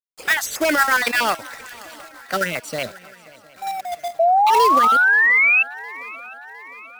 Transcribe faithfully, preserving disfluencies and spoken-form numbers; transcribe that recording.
Best swimmer I know. Go ahead, say it. Anyway.